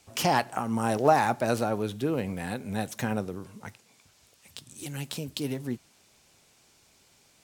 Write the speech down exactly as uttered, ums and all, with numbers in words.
cat on my lap as I was doing that, and that's kind of the, I, you know, I can't get every